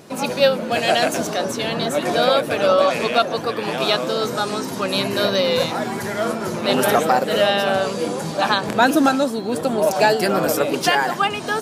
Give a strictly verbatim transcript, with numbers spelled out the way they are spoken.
Al principio, bueno, eran sus canciones y todo, pero poco a poco como que ya todos vamos poniendo de, de nuestra parte. Ajá. Van sumando su gusto musical. Entiendo nuestra cuchara. Bueno, y todos